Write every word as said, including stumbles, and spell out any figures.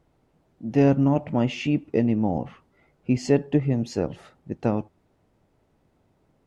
"They're not my sheep any more," he said to himself, without